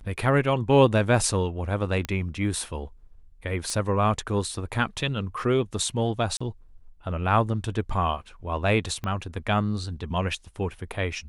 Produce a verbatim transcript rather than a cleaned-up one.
They carried on board their vessel whatever they deemed useful, gave several articles to the captain and crew of the small vessel, and allowed them to depart, while they dismounted the guns and demolished the fortification.